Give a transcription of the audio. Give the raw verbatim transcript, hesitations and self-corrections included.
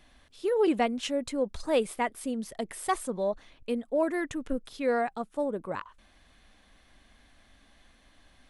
Here we venture to a place that seems accessible in order to procure a photograph.